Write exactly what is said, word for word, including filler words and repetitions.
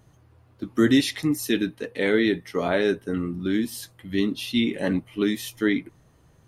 The British considered the area drier than Luce, Givenchy and Plough Street.